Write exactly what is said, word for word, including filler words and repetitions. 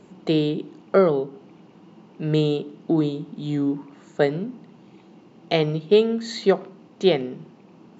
Tê Earl May Ooi Yu Fen and Heng Siok Tian